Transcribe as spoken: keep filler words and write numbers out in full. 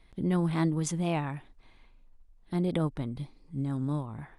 but no hand was there, and it opened no more.